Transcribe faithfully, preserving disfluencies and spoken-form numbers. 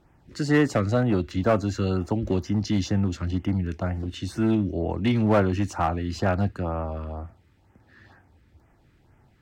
这些厂商有提到这个中国经济陷入长期低迷的担忧，其实我另外的去查了一下那个